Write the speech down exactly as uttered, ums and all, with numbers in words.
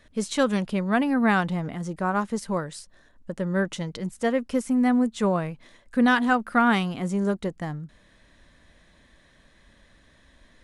His children came running around him as he got off his horse, but the merchant, instead of kissing them with joy, could not help crying as he looked at them.